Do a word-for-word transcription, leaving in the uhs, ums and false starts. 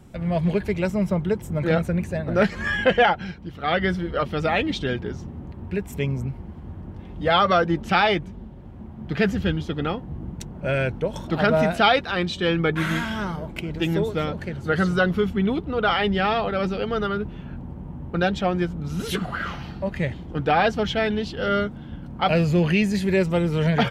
Wenn wir auf dem Rückweg lassen uns noch blitzen, dann kann ja. uns da nichts ändern. Dann, ja, die Frage ist, auf was er eingestellt ist. Blitzdingsen. Ja, aber die Zeit. Du kennst den Film nicht so genau? Äh, doch. Du kannst die Zeit einstellen bei diesen ah, okay, Dingen so, da. Okay, da kannst du sagen fünf Minuten oder ein Jahr oder was auch immer. Und dann schauen sie jetzt. Okay. Und da ist wahrscheinlich. Äh, ab also so riesig wie der ist, weil das wahrscheinlich.